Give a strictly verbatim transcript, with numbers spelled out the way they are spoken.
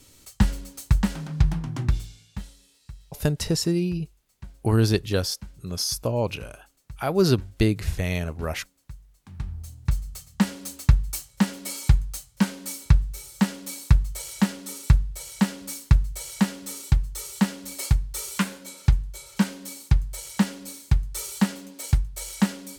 Authenticity, or is it just nostalgia? I was a big fan of Rush.